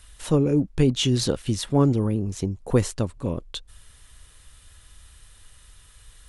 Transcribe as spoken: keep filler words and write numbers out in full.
Follow pages of his wanderings in quest of God.